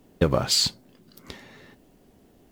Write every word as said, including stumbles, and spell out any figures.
of us.